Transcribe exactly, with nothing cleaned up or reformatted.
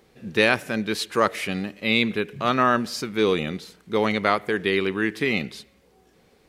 death and destruction aimed at unarmed civilians going about their daily routines.